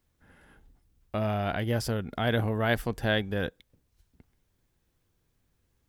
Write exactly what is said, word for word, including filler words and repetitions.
uh, I guess an Idaho rifle tag that